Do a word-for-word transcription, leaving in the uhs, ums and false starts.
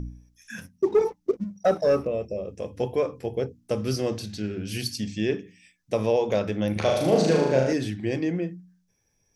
Pourquoi? Attends, attends, attends, attends. Pourquoi, pourquoi tu as besoin de te justifier d'avoir regardé Minecraft? Moi, je l'ai regardé, j'ai bien aimé.